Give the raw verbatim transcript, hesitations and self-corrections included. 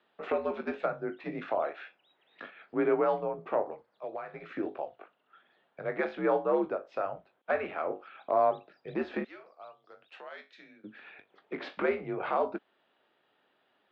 in front of a Defender T D five with a well-known problem, a winding fuel pump. And I guess we all know that sound. Anyhow, um, in this video I'm going to try to explain you how to